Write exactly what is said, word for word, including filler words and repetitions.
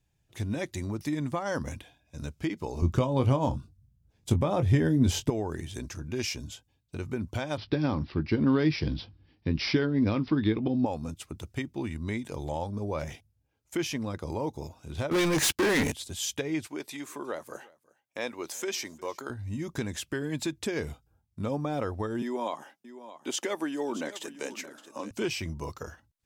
connecting with the environment and the people who call it home. It's about hearing the stories and traditions that have been passed down for generations and sharing unforgettable moments with the people you meet along the way. Fishing like a local is having an experience that stays with you forever. And with Fishing Booker, you can experience it too, no matter where you are. Discover your next adventure on Fishing Booker.